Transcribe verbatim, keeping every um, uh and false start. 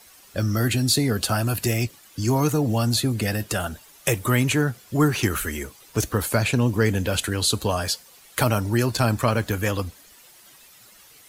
Emergency or time of day, you're the ones who get it done. At Grainger, we're here for you with professional-grade industrial supplies. Count on real-time product availability.